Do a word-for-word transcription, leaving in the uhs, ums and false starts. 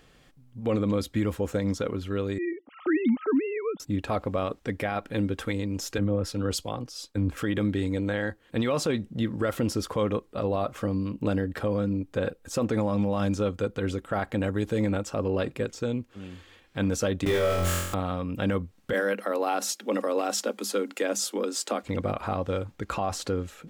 One of the most beautiful things that was really freeing for me was you talk about the gap in between stimulus and response and freedom being in there. And you also, you reference this quote a lot from Leonard Cohen, that something along the lines of that there's a crack in everything and that's how the light gets in. Mm. And this idea of, um, I know Barrett, our last, one of our last episode guests, was talking about how the, the cost of